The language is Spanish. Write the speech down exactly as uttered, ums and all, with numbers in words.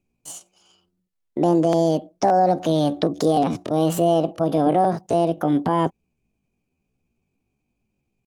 Vende todo lo que tú quieras. Puede ser pollo broster con papa